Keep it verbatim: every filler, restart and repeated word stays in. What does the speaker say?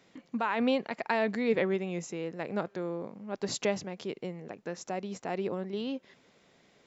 but I mean I I agree with everything you say like not to not to stress my kid in like the study study only